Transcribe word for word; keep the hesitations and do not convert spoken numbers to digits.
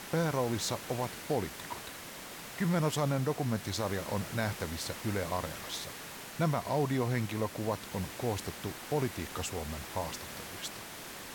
Pääroolissa ovat poliitikot. Kymmenosainen dokumenttisarja on nähtävissä Yle Areenassa. Nämä audiohenkilökuvat on koostettu Politiikka Suomen haastatteluista.